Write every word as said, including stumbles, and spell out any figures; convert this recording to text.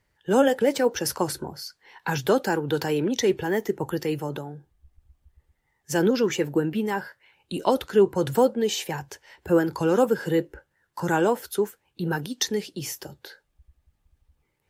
Lolek leciał przez kosmos, aż dotarł do tajemniczej planety pokrytej wodą. Zanurzył się w głębinach i odkrył podwodny świat pełen kolorowych ryb, koralowców i magicznych istot.